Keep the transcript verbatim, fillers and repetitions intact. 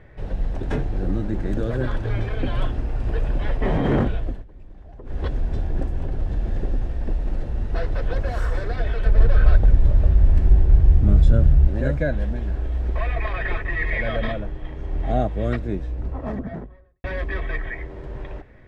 No dica aí, Dora. מה עכשיו? כן, כן, ימינה. למעלה למעלה. אה, פה אין כביש.